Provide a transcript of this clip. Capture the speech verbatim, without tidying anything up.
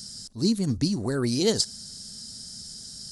Leave him be where he is.